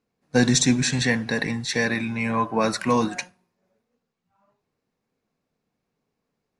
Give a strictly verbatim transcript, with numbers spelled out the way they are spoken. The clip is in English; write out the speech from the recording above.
The distribution center in Sherrill, New York was closed.